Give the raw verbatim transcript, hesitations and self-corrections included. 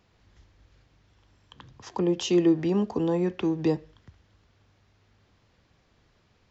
включи любимку на ютубе